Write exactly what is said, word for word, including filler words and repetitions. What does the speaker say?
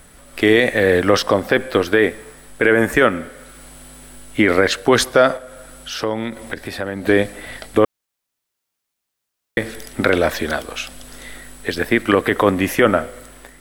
que eh, los conceptos de prevención y respuesta son precisamente dos relacionados. Es decir, lo que condiciona